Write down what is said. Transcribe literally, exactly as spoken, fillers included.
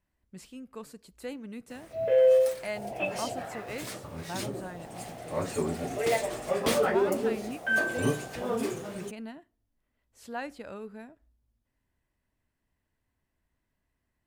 Misschien kost het je twee minuten. En als het zo is, waarom zou je het niet doen? Waarom zou je niet meteen beginnen? Sluit je ogen.